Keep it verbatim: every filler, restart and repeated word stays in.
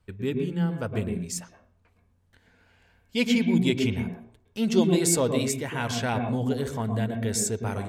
ببینم و بنویسم. یکی بود یکی نبود. این جمله ساده است که هر شب موقع خواندن قصه برای